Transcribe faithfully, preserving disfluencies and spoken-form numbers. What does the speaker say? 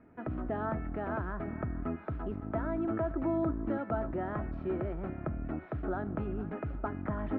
Тоска, и станем как будто богаче. Пломбир покажет